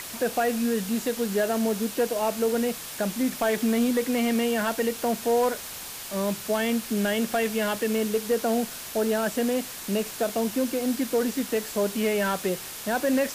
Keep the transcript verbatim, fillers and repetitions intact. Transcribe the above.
पे five USD से कुछ ज़्यादा मौजूद थे, तो आप लोगों ने कंप्लीट फाइव नहीं लिखने हैं। मैं यहाँ पे लिखता हूँ फोर पॉइंट नाइन फाइव, यहाँ पे मैं लिख देता हूँ और यहाँ से मैं नेक्स्ट करता हूँ, क्योंकि इनकी थोड़ी सी टेक्स्ट होती है यहाँ पे। यहाँ पे नेक्स्ट